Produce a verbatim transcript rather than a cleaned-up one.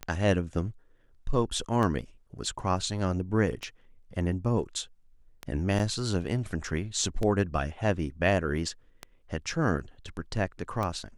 Ahead of them, Pope's army was crossing on the bridge and in boats, and masses of infantry supported by heavy batteries had turned to protect the crossing.